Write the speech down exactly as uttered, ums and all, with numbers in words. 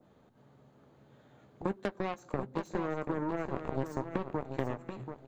Будь так ласков, песня на родном море, лесопед маркировки.